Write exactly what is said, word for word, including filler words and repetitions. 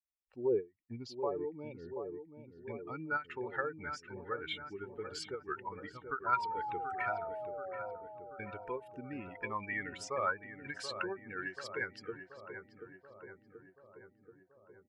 flig in a spiral manner, an unnatural hardness and reddish would have been discovered on the upper aspect of the calf, and above the knee and on the inner side, an extraordinary expanse of